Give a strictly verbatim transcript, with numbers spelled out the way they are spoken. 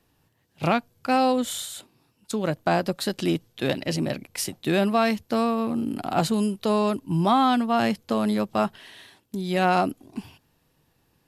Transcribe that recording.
Rakkaus, suuret päätökset liittyen esimerkiksi työnvaihtoon, asuntoon, maanvaihtoon jopa ja